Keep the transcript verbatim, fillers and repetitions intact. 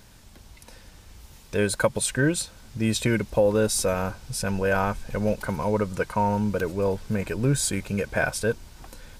There's a couple screws, these two to pull this uh, assembly off. It won't come out of the column, but it will make it loose so you can get past it.